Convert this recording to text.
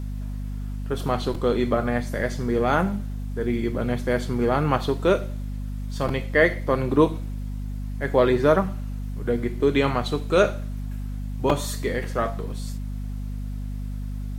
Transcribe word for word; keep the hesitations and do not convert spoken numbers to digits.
terus masuk ke Ibanez T S sembilan, dari Ibanez T S sembilan masuk ke Sonic Cake Tone Group Equalizer, udah gitu dia masuk ke Boss G X seratus.